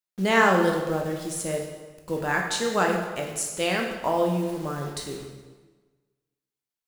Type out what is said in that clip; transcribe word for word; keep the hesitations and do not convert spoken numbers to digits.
"Now, little brother," he said, "go back to your wife and stamp all you mind to."